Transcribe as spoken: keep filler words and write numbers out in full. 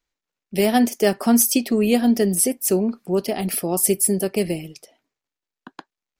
Während der konstituierenden Sitzung wurde ein Vorsitzender gewählt.